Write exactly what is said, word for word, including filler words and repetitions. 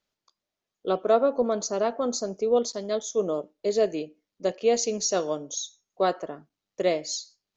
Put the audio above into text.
La prova començarà quan sentiu el senyal sonor, és a dir, d'aquí a cinc segons: quatre, tres.